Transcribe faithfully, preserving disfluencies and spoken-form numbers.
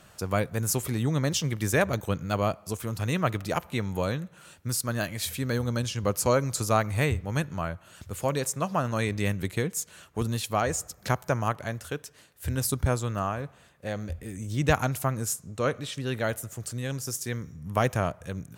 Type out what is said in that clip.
Weil wenn es so viele junge Menschen gibt, die selber gründen, aber so viele Unternehmer gibt, die abgeben wollen, müsste man ja eigentlich viel mehr junge Menschen überzeugen, zu sagen, hey, Moment mal, bevor du jetzt nochmal eine neue Idee entwickelst, wo du nicht weißt, klappt der Markteintritt, findest du Personal, ähm, jeder Anfang ist deutlich schwieriger als ein funktionierendes System weiter ähm,